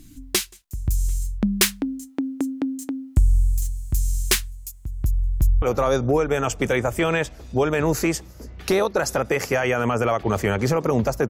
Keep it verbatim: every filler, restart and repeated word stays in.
Otra vez vuelven hospitalizaciones, vuelven U C Is. ¿Qué otra estrategia hay además de la vacunación? Aquí se lo preguntaste